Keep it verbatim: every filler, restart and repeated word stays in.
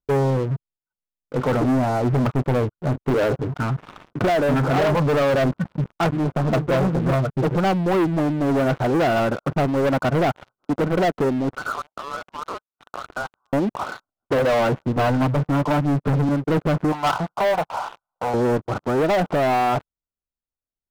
de economía y de magíster de actividades. Ah. Claro, una salida al mundo laboral. Es una muy, muy, muy buena salida, la verdad. O sea, muy buena carrera. Sí que es verdad que muchos... pero al final una persona con administración de empresas y un magíster, eh, pues puede llegar hasta